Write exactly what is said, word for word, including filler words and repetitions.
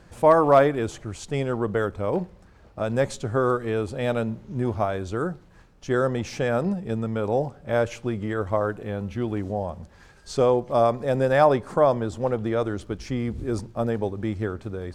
Far right is Christina Roberto. Uh, next to her is Anna Neuheiser, Jeremy Shen in the middle, Ashley Gearhart, and Julie Wong. So, um, and then Allie Crum is one of the others, but she is unable to be here today.